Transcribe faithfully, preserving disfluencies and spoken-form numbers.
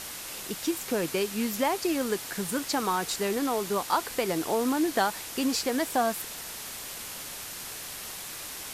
İkizköy'de yüzlerce yıllık kızılçam ağaçlarının olduğu Akbelen Ormanı da genişleme sahası